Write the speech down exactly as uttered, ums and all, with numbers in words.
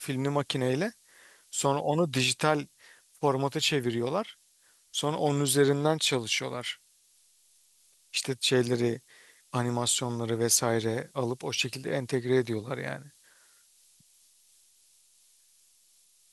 filmli makineyle. Sonra onu dijital formata çeviriyorlar. Sonra onun üzerinden çalışıyorlar. İşte şeyleri, animasyonları vesaire alıp o şekilde entegre ediyorlar yani.